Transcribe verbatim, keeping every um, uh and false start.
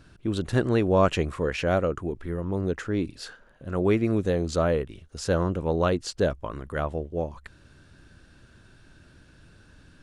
He was intently watching for a shadow to appear among the trees, and awaiting with anxiety the sound of a light step on the gravel walk.